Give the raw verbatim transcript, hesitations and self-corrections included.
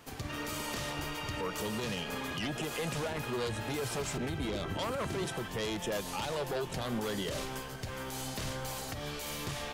For Tolini, you can interact with us via social media on our Facebook page at I Love Old Time Radio.